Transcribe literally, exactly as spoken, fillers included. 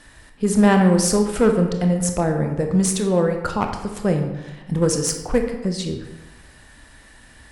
His manner was so fervent and inspiring that Mister Lorry caught the flame and was as quick as youth.